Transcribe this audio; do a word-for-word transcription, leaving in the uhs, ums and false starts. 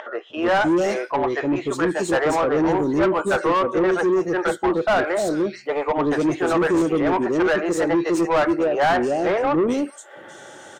Regida, eh, como servicio presentaremos denuncia contra todos quienes resulten responsables, ya que como servicio no permitiremos que se realicen este tipo de actividades, menos